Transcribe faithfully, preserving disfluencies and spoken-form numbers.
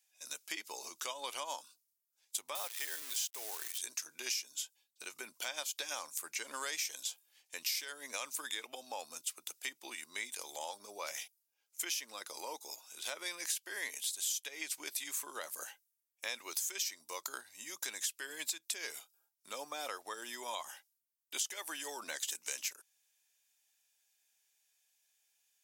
and the people who call it home. It's about hearing the stories and traditions that have been passed down for generations and sharing unforgettable moments with the people you meet along the way. Fishing like a local is having an experience that stays with you forever. And with Fishing Booker, you can experience it too, no matter where you are. Discover your next adventure.